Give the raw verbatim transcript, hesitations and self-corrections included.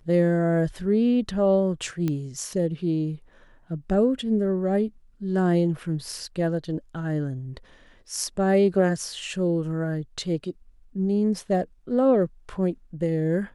"There are three tall trees," said he, "about in the right line from Skeleton Island. Spyglass Shoulder, I take it, means that lower point there."